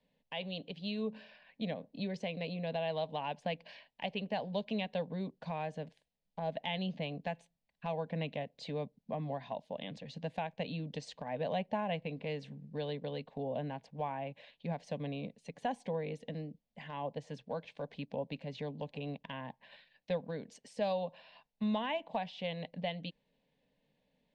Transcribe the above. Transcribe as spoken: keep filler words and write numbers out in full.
I mean, if you, you know, you were saying that you know that I love labs. Like, I think that looking at the root cause of of anything, that's how we're going to get to a, a more helpful answer. So the fact that you describe it like that, I think is really, really cool. And that's why you have so many success stories and how this has worked for people, because you're looking at the roots. So my question then becomes,